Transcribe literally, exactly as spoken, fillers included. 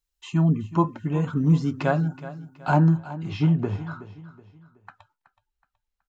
Du populaire musical Anne et Gilbert.